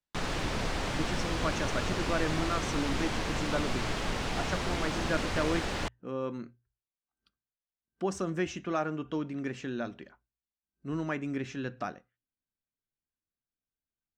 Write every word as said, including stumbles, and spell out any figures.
De ce să nu faci asta? Ce te doare mâna să-l înveți puțin de lăbit? Așa cum am mai zis de atâtea ori, um, poți să înveți și tu la rândul tău din greșelile altuia. Nu numai din greșelile tale.